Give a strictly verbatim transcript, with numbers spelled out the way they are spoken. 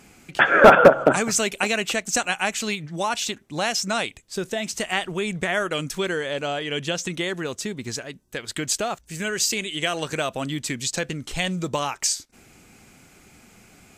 I was like, I got to check this out. I actually watched it last night. So thanks to at Wade Barrett on Twitter and, uh, you know, Justin Gabriel, too, because I, that was good stuff. If you've never seen it, you got to look it up on YouTube. Just type in Ken the Box.